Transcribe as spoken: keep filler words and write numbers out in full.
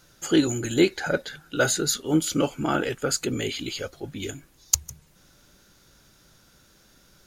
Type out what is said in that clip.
Aufregung gelegt hat, lass es uns noch mal etwas gemächlicher probieren.